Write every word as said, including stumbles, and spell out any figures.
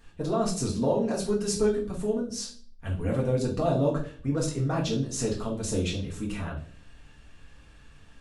It lasts as long as would the spoken performance, and wherever there is a dialogue, we must imagine said conversation if we can.